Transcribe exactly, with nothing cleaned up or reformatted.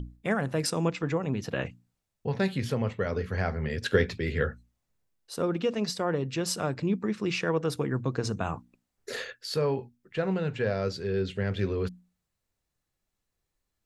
Aaron, thanks so much for joining me today. Well, thank you so much, Bradley, for having me. It's great to be here. So to get things started, just uh, can you briefly share with us what your book is about? So Gentlemen of Jazz is Ramsey Lewis.